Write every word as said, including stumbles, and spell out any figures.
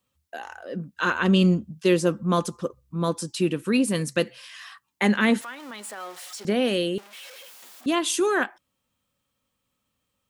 Uh, I I mean, there's a multiple multitude of reasons, but and I find myself today yeah, sure.